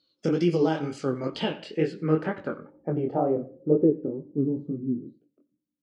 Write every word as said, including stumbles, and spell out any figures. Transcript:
The medieval Latin for motet is motectum, and the Italian motetto was also used.